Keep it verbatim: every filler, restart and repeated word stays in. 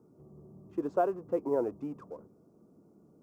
She decided to take me on a detour.